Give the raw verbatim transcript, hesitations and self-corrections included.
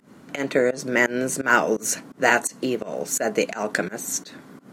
enters men's mouths. That's evil, said the alchemist.